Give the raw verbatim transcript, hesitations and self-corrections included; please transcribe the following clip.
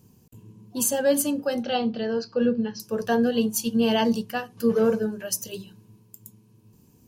Isabel se encuentra entre dos columnas, portando la insignia heráldica Tudor de un rastrillo.